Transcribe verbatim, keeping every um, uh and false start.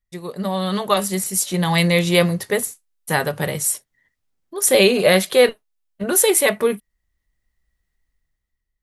Digo, não, eu não gosto de assistir, não. A energia é muito pesada, parece. Não sei, acho que é. Não sei se é por